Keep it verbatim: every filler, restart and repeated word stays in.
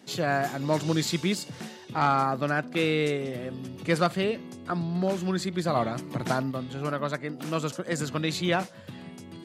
en molts municipis, eh, donat que, que es va fer en molts municipis alhora. Per tant, doncs, és una cosa que no es, es desconeixia